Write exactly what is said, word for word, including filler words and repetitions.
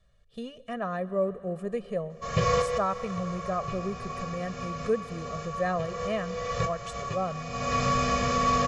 He and I rode over the hill, stopping when we got where we could command a good view of the valley and watch the run.